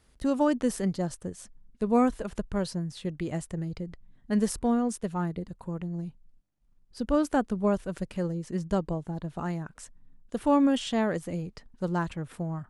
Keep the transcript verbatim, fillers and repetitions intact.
To avoid this injustice, the worth of the persons should be estimated, and the spoils divided accordingly. Suppose that the worth of Achilles is double that of Ajax. The former's share is eight, the latter four.